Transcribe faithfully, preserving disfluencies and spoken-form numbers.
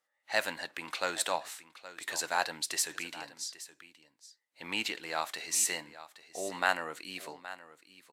Heaven had been closed off because of Adam's disobedience. Immediately after his sin, all manner of evil